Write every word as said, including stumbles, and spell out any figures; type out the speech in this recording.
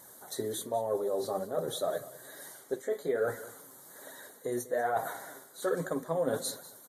two smaller wheels on another side. The trick here is that certain components